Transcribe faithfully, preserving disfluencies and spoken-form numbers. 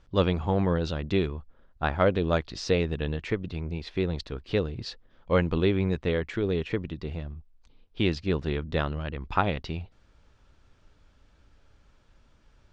Loving Homer as I do, I hardly like to say that in attributing these feelings to Achilles, or in believing that they are truly attributed to him, he is guilty of downright impiety.